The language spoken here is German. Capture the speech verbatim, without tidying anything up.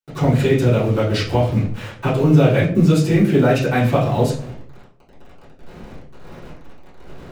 konkreter darüber gesprochen. Hat unser Rentensystem vielleicht einfach aus